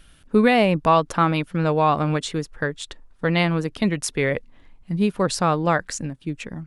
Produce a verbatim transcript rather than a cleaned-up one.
"Hooray!" bawled Tommy from the wall on which he was perched, for Nan was a kindred spirit, and he foresaw larks in the future.